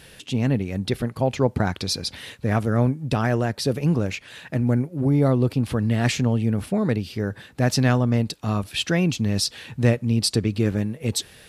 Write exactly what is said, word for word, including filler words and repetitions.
Christianity and different cultural practices. They have their own dialects of English. And when we are looking for national uniformity here, that's an element of strangeness that needs to be given its